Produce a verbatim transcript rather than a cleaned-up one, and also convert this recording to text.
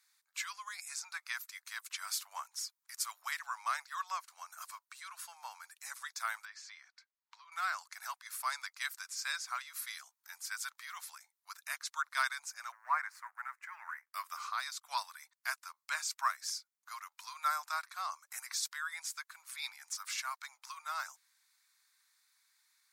Jewelry isn't a gift you give just once. It's a way to remind your loved one of a beautiful moment every time they see it. Blue Nile can help you find the gift that says how you feel and says it beautifully, with expert guidance and a wide assortment of jewelry of the highest quality at the best price. Go to Blue Nile dot com and experience the convenience of shopping Blue Nile.